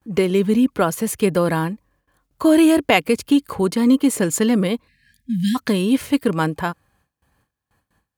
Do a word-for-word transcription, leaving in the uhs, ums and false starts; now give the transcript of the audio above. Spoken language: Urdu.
ڈیلیوری پراسس کے دوران کورئیر پیکج کے کھو جانے کے سلسلے میں واقعی فکر مند تھا۔